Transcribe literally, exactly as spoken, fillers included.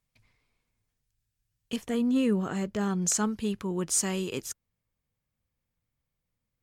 If they knew what I had done, some people would say it's